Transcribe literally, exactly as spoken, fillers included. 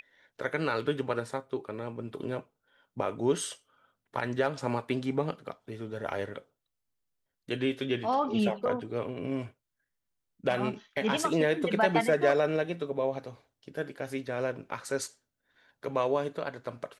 Terkenal itu jembatan satu karena bentuknya bagus, panjang sama tinggi banget Kak itu dari air. Jadi itu jadi Oh tempat wisata gitu. juga. Mm. Dan Oh, yang jadi asiknya maksudnya itu kita jembatan bisa itu jalan lagi tuh ke bawah tuh. Kita dikasih jalan akses ke bawah itu ada tempat